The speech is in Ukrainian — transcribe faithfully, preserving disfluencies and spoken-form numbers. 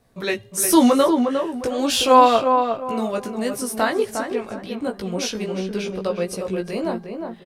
Блять, сумно, сумно, тому що, що ну, от одне з останніх, це прям обідно, тому що він мені дуже подобається як людина.